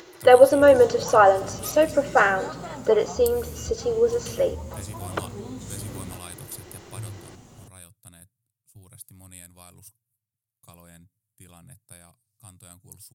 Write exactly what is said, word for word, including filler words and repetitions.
There was a moment of silence so profound that it seemed the city was asleep. Vesivoimalaitokset ja padot on rajoittaneet suuresti monien vaelluskalojen tilannetta ja kantoja on kuollut